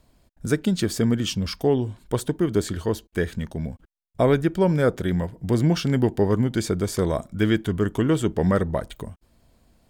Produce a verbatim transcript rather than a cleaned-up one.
Закінчив семирічну школу, поступив до сільхозтехнікуму, але диплом не отримав, бо змушений був повернутися до села, де від туберкульозу помер батько.